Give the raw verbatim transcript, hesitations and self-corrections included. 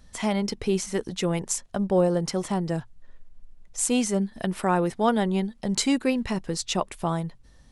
ten into pieces at the joints and boil until tender. Season and fry with one onion and two green peppers chopped fine.